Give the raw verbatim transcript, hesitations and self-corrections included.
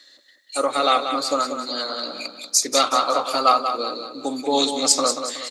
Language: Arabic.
اروح العب مثلا آه، سباحه، اروح العب جمبوز مثلا.